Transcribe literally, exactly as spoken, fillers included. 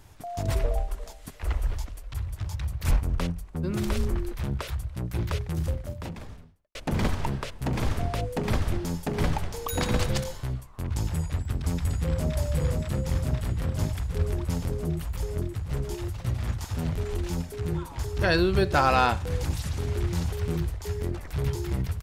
还是被打了。